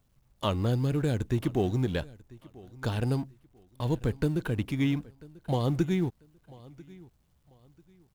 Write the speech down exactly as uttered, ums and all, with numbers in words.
അണ്ണാന്മാരുടെ അടുത്തേക്ക് പോകുന്നില്ല, കാരണം അവ പെട്ടെന്ന് കടിക്കുകയും മാന്തുകയും